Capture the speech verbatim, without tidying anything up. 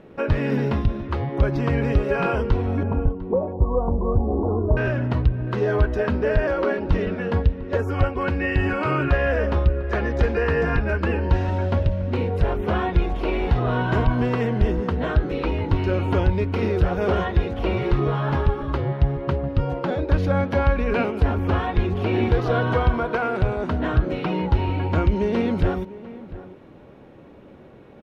Kwa ajili yangu Yesu wangu ni yule aliyewatendea wengine. Yesu wangu ni yule tanitendea na mimi nitafanikiwa, na mimi na mimi nitafanikiwa. Endesha gari langu, endesha kwa madaha, na mimi na mimi